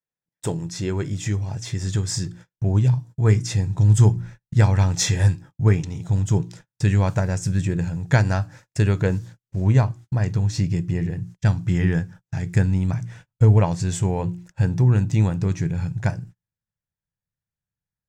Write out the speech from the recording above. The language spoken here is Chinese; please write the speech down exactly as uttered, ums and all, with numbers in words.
总结为一句话，其实就是不要为钱工作，要让钱为你工作。这句话大家是不是觉得很干啊？这就跟不要卖东西给别人，让别人来跟你买。而我老实说，很多人听完都觉得很干。